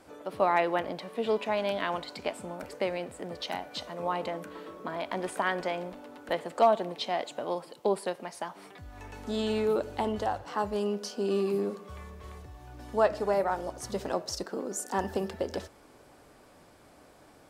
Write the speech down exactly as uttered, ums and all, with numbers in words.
Before I went into official training, I wanted to get some more experience in the church and widen my understanding both of God and the church, but also of myself. You end up having to work your way around lots of different obstacles and think a bit different.